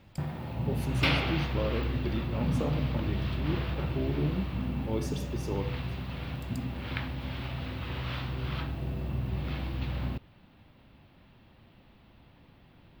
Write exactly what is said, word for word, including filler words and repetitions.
Offensichtlich war er über die langsame Konjunkturerholung äußerst besorgt.